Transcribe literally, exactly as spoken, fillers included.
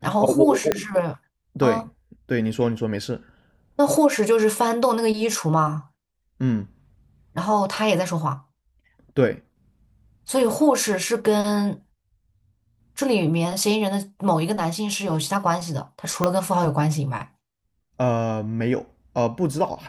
然后哦，我我护士是，对啊，对，你说你说没事。那护士就是翻动那个衣橱嘛，嗯，然后他也在说谎，对，所以护士是跟这里面嫌疑人的某一个男性是有其他关系的，他除了跟富豪有关系以外，呃，没有，呃，不知道，